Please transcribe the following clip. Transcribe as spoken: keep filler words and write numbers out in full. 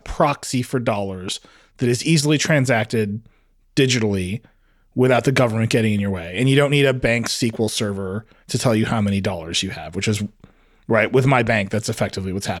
proxy for dollars that is easily transacted digitally without the government getting in your way. And you don't need a bank S Q L server to tell you how many dollars you have, which is right with my bank. That's effectively what's happening.